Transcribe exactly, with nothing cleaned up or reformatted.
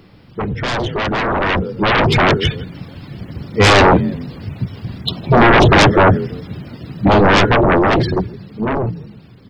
been transferred out of the old church, and he was like a, you know, a couple of weeks ago.